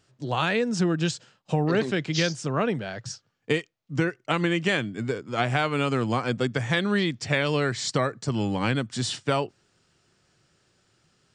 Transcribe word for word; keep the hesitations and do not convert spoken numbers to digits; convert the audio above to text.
Lions, who are just horrific against the running backs. It there. I mean, again, the, I have another line, like the Henry Taylor start to the lineup just felt